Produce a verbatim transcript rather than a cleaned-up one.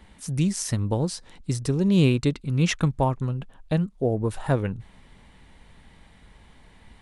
These symbols is delineated in each compartment and orb of heaven.